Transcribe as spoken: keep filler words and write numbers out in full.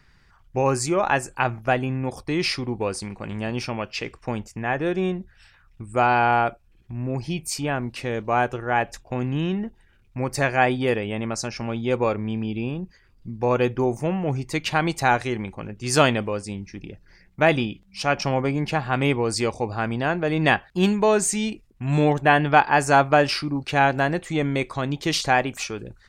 بازی‌ها از اولین نقطه شروع بازی می‌کنین، یعنی شما چک پوینت ندارین و محیطی هم که باید رد کنین متغیره، یعنی مثلا شما یه بار میمیرین، بار دوم محیط کمی تغییر میکنه. دیزاین بازی اینجوریه. ولی شاید شما بگین که همه بازی‌ها خب همینن، ولی نه، این بازی مردن و از اول شروع کردنه توی مکانیکش تعریف شده.